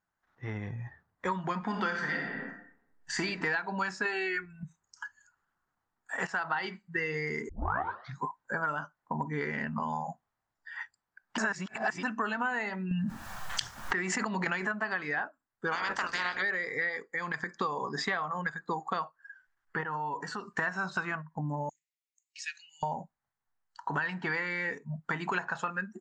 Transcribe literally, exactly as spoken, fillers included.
Eh, Es un buen punto ese, ¿eh? Sí, te da como ese, esa vibe de... Es verdad, como que no... Es así, así es el problema de... Te dice como que no hay tanta calidad, pero obviamente no tiene nada que ver, es, es un efecto deseado, ¿no? Un efecto buscado. Pero eso te da esa sensación, como, quizá como, como alguien que ve películas casualmente,